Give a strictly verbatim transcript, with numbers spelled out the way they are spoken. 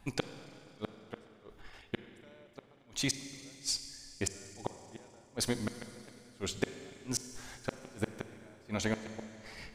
Muchísimas. Y está un poco... Si no sé qué...